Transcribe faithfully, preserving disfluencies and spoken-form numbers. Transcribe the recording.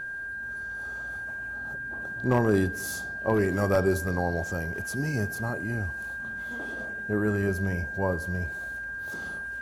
Normally it's, oh wait, no, that is the normal thing. It's me, it's not you. It really is me, was me.